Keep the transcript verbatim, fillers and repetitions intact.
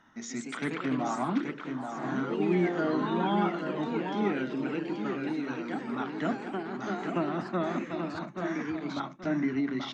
Et c'est très très marrant. Très, très marrant. Euh, oui, euh, moi, de mon côté, j'aimerais te parler de Martin. Martin, Martin Léry-Richard.